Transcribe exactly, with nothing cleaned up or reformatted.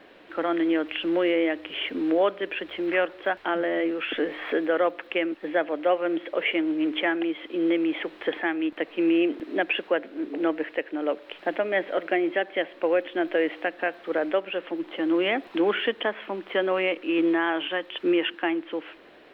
Korony nie otrzymuje jakiś młody przedsiębiorca, ale już z dorobkiem zawodowym, z osiągnięciami, z innymi sukcesami, takimi na przykład nowych technologii. Natomiast organizacja społeczna to jest taka, która dobrze funkcjonuje, dłuższy czas funkcjonuje i na rzecz mieszkańców